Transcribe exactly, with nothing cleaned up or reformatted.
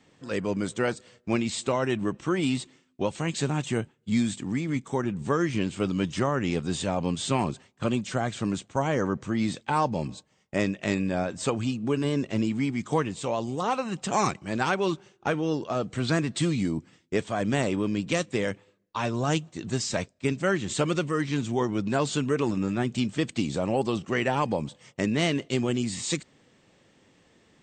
label, Mister S, when he started Reprise, well, Frank Sinatra used re-recorded versions for the majority of this album's songs, cutting tracks from his prior Reprise albums. And and uh, so he went in and he re-recorded. So a lot of the time, and I will I will uh, present it to you, if I may, when we get there, I liked the second version. Some of the versions were with Nelson Riddle in the nineteen fifties on all those great albums. And then and when he's six